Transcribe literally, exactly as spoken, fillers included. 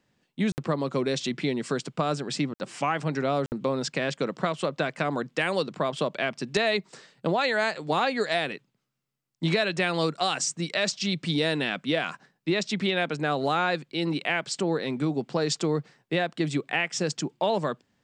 Use the promo code S G P on your first deposit. Receive up to five hundred dollars in bonus cash. Go to prop swap dot com or download the PropSwap app today. And while you're at while you're at it, you got to download us, the S G P N app. Yeah, the S G P N app is now live in the App Store and Google Play Store. The app gives you access to all of our